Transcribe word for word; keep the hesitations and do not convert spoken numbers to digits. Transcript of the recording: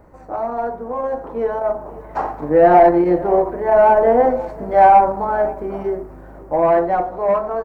Aduokie, vėlydų prie alės nematys, o ne plonos